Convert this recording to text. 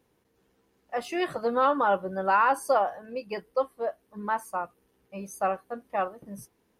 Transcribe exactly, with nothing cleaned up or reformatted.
Acu yexdem Ɛumer Ben Lɛaṣ mi yeṭṭef Maṣer? Yesserɣ tamkerḍit n Ṣiyun.